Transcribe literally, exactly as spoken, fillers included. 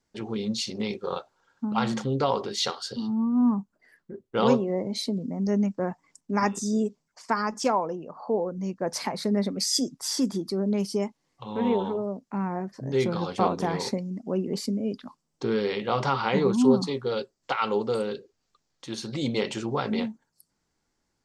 就会引起那个垃圾通道的响声。哦，然后我以为是里面的那个垃圾发酵了以后，那个产生的什么气气体，就是那些。不是有时候啊、呃，那个好像爆炸声音的，我以为是那种。对，然后他还有说这个大楼的，就是立面，就是外面，